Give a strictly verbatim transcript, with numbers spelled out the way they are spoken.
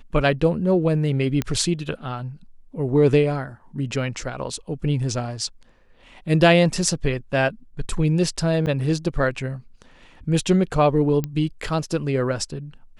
but I don't know when they may be proceeded on or where they are," rejoined Traddles, opening his eyes. "And I anticipate that, between this time and his departure, Mister Micawber will be constantly arrested,